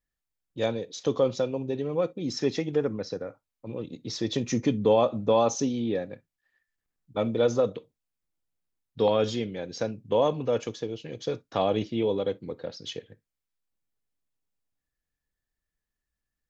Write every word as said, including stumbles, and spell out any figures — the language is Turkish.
Yani Stockholm sendromu dediğime bakma, İsveç'e giderim mesela. Ama İsveç'in çünkü doğa, doğası iyi yani. Ben biraz daha do- doğacıyım yani. Sen doğa mı daha çok seviyorsun yoksa tarihi olarak mı bakarsın şehre?